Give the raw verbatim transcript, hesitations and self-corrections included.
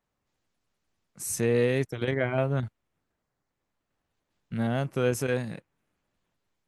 Sei, tô ligado. Não, tô essa.